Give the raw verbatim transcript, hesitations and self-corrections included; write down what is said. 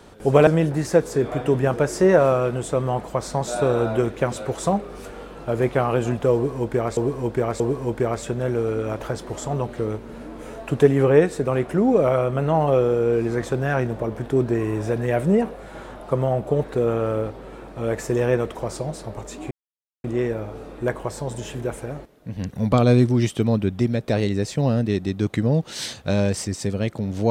Bon, bah, l'année deux mille dix-sept s'est plutôt bien passé. Euh, nous sommes en croissance de quinze pour cent avec un résultat opération, opération, opérationnel à treize pour cent. Donc euh, tout est livré, c'est dans les clous. Euh, maintenant, euh, les actionnaires ils nous parlent plutôt des années à venir. Comment on compte euh, accélérer notre croissance, en particulier euh, la croissance du chiffre d'affaires. Mmh. On parle avec vous justement de dématérialisation hein, des, des documents. Euh, c'est, c'est vrai qu'on voit